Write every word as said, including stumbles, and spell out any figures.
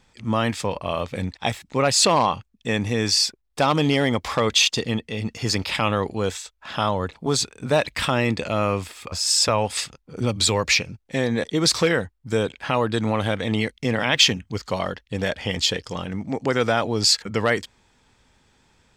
mindful of. And I, what I saw in his domineering approach to in, in his encounter with Howard was that kind of self-absorption. And it was clear that Howard didn't want to have any interaction with Guard in that handshake line, whether that was the right